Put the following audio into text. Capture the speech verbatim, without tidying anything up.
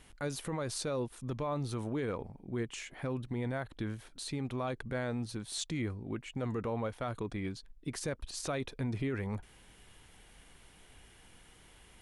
As for myself, the bonds of will, which held me inactive, seemed like bands of steel which numbered all my faculties, except sight and hearing.